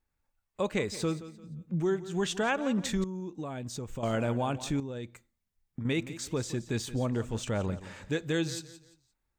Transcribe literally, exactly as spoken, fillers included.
Okay, so we're we're straddling two lines so far, and I want to like make explicit this wonderful straddling. There's